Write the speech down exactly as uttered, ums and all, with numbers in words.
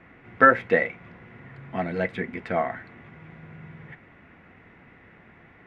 Birthday on electric guitar.